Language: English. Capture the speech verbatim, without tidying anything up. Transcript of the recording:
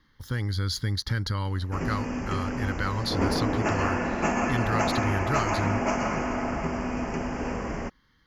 things, as things tend to always work out uh, in a balance, and that some people are in drugs to be in drugs. And